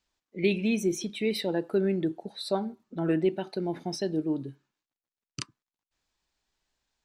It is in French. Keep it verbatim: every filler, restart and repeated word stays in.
L'église est située sur la commune de Coursan, dans le département français de l'Aude.